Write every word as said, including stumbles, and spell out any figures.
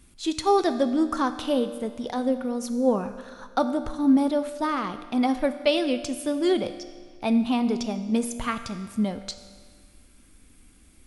She told of the blue cockades that the other girls wore, of the palmetto flag, and of her failure to salute it, and handed him Miss Patten's note.